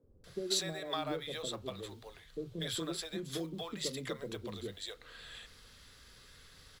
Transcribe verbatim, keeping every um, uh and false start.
Sede maravillosa para el fútbol. Es una sede futbolísticamente por definición.